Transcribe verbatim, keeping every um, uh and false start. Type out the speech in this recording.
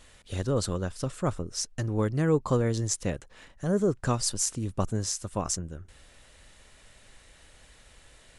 He had also left off ruffles and wore narrow collars instead, and little cuffs with sleeve buttons to fasten them.